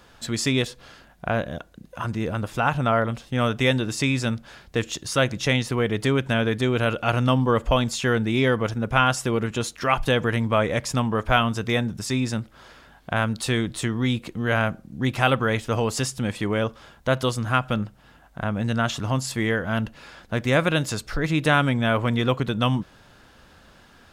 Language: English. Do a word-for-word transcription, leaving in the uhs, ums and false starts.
So we see it uh, on the on the flat in Ireland. You know, at the end of the season, they've ch- slightly changed the way they do it now. They do it at, at a number of points during the year, but in the past they would have just dropped everything by X number of pounds at the end of the season um, to to re, uh, recalibrate the whole system, if you will. That doesn't happen um, in the national hunt sphere, and like the evidence is pretty damning now when you look at the number.